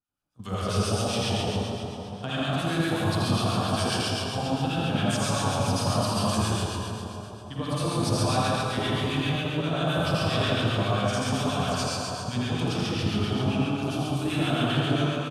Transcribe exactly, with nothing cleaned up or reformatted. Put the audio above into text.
Ein Artikel von zweitausendzweiundzwanzig vom März zweitausendzweiundzwanzig. Überzeugungsarbeit gegen oder eine verstärkte Verweisung von Arzt mit unterschiedlichen Betonungen versuchen Sie eine